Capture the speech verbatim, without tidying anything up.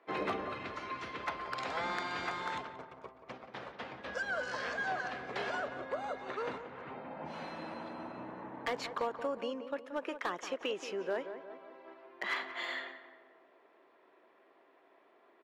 আজ কত দিন পর তোমাকে কাছে পেয়েছি উদয়।